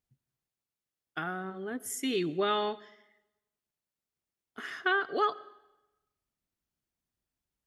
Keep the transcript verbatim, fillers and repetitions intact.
Uh, let's see. Well, huh, well,